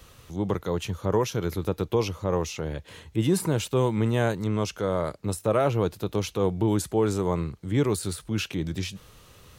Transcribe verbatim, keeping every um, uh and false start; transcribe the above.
Выборка очень хорошая, результаты тоже хорошие. Единственное, что меня немножко настораживает, это то, что был использован вирус из вспышки две тысячи